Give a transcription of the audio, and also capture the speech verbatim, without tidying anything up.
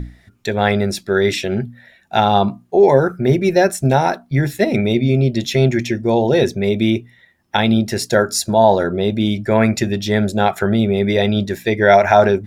divine inspiration. Um, or maybe that's not your thing. Maybe you need to change what your goal is. Maybe I need to start smaller. Maybe going to the gym's not for me. Maybe I need to figure out how to